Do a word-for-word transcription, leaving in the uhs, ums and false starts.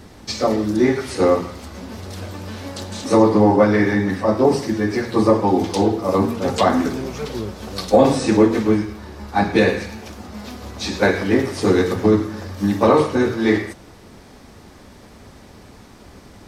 Читал лекцию золотого Валерия Мефодовский для тех, кто забыл, у кого короткая память. Он сегодня будет опять читать лекцию. Это будет не просто лекция.